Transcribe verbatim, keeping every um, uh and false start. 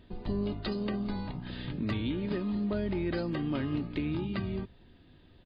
నీ వెంబడి రమ్మంటి